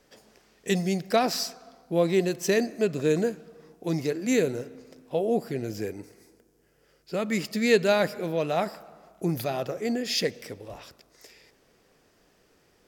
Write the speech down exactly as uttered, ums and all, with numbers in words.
In mijn kast war geen cent meer drin und het Lerne hat auch keine Sinn. So habe ich zwei Tage überlegt und weiter in eine Scheck gebracht.